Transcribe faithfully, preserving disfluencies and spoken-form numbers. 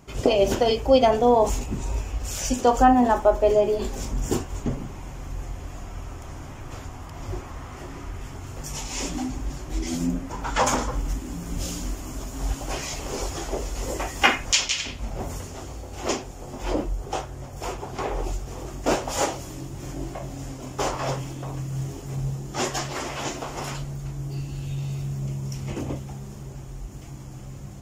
que estoy cuidando si tocan en la papelería.